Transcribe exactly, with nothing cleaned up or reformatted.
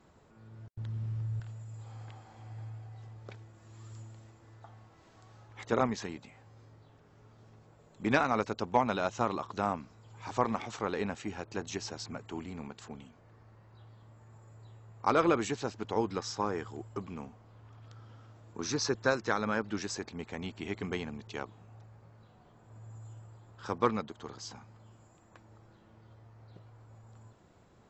احترامي سيدي، بناء على تتبعنا لآثار الأقدام حفرنا حفرة لقينا فيها ثلاث جثث مقتولين ومدفونين. على الأغلب الجثث بتعود للصايغ وابنه، والجثة الثالثة على ما يبدو جثة الميكانيكي، هيك مبينة من ثيابه. خبرنا الدكتور غسان.